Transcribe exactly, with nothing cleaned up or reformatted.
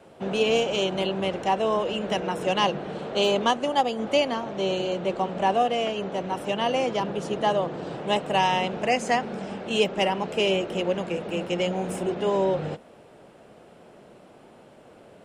En el mercado internacional. Eh, más de una veintena de, de compradores internacionales ya han visitado nuestras empresas y esperamos que, que bueno que, que, que den un fruto